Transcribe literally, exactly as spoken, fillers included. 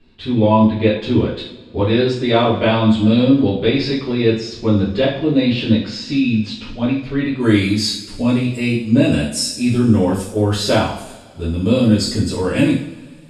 too long to get to it. What is the out of bounds moon? Well, basically it's when the declination exceeds twenty-three degrees, twenty-eight minutes, either north or south. Then the moon is, or any